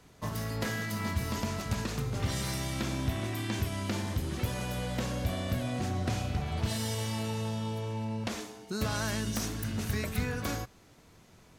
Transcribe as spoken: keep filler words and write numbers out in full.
Lines figure the